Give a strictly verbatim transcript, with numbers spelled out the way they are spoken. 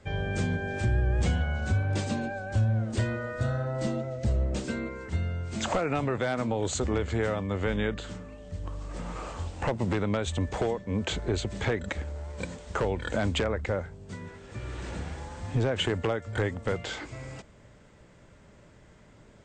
There's quite a number of animals that live here on the vineyard. Probably the most important is a pig called Angelica. He's actually a bloke pig, but